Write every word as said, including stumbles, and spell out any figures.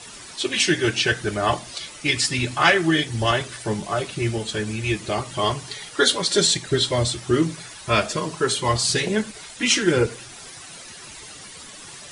So be sure to go check them out. It's the iRig mic from I K multimedia dot com. Chris Voss tested, Chris Voss approved. Uh, tell him Chris Voss sent you. Be sure to